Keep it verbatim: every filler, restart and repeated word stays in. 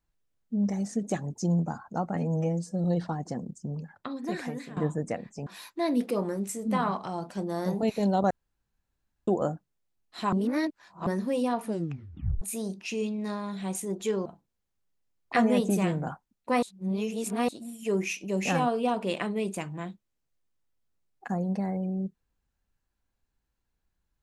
应该是奖金吧，老板应该是会发奖金的。哦，那很好。就是奖金。那你给我们知道，嗯、呃，可能我会跟老板数额。好，你呢？我们会要分季军呢，还是就安慰奖吧？关于他有有需要要给安慰奖吗？啊，应该